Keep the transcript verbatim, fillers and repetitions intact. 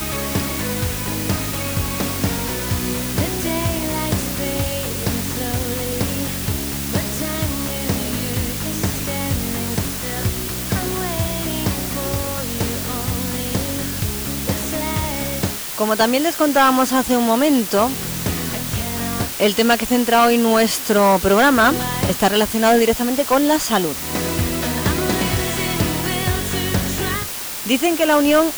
Como también les contábamos hace un momento, el tema que centra hoy nuestro programa está relacionado directamente con la salud. Dicen que la unión